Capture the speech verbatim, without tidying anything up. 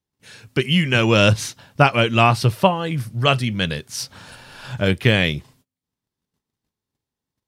But you know Earth, that won't last for five ruddy minutes. Okay.